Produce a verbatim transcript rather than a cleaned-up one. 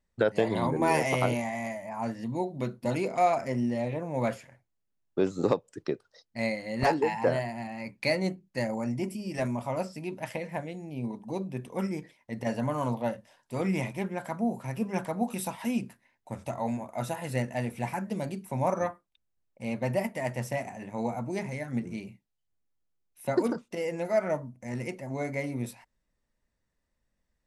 ده تاني يعني من هما الصحابة. آه، يعذبوك بالطريقة الغير مباشرة. بالظبط كده. آه لا، هل انت انا كانت والدتي لما خلاص تجيب اخرها مني وتجد تقول لي انت زمان وانا صغير، تقول لي هجيب لك ابوك، هجيب لك ابوك يصحيك. كنت اقوم اصحي زي الالف لحد ما جيت في مره آه بدات اتساءل هو ابويا هيعمل ايه. فقلت نجرب، آه، لقيت ابويا جاي بيصحى.